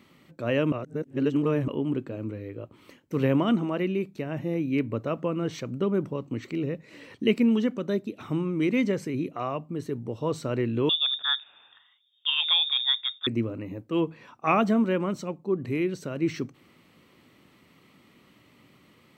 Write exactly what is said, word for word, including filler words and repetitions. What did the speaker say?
कायम उम्र कायम रहेगा। तो रहमान हमारे लिए क्या है ये बता पाना शब्दों में बहुत मुश्किल है, लेकिन मुझे पता है कि हम मेरे जैसे ही आप में से बहुत सारे लोग दीवाने हैं। तो आज हम रहमान साहब को ढेर सारी शुभ